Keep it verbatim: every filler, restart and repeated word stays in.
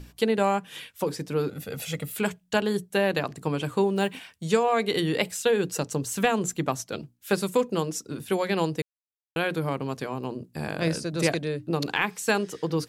idag. Folk sitter och f- försöker flirta lite. Det är alltid konversationer. Jag är ju extra utsatt som svensk i bastun. För så fort någon s- frågar någonting, då hör de att jag har någon, eh, ja, det, då ska du... någon accent. Och då ska